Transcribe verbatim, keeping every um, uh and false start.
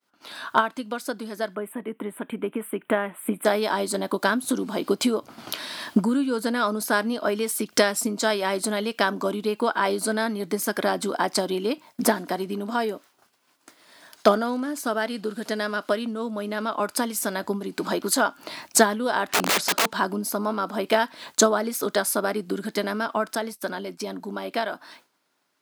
आर्थिक वर्ष दुई हजार बैसठी त्रिसठीदेखि सिक्टा सिँचाइ आयोजनाको काम सुरु भएको थियो। गुरु योजना अनुसार नै अहिले सिक्टा सिँचाइ आयोजनाले काम गरिरहेको आयोजना निर्देशक राजु आचार्यले जानकारी दिनुभयो। तनहुँमा सवारी दुर्घटनामा परि नौ महिनामा अडचालिस जनाको मृत्यु भएको छ। चालु आर्थिक वर्षको फागुनसम्ममा भएका चौवालिसवटा सवारी दुर्घटनामा अडचालिस जनाले ज्यान गुमाएका र